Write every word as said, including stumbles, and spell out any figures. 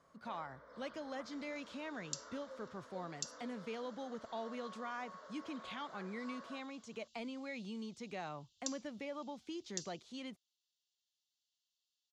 car. Like a legendary Camry, built for performance and available with all-wheel drive, you can count on your new Camry to get anywhere you need to go. And with available features like heated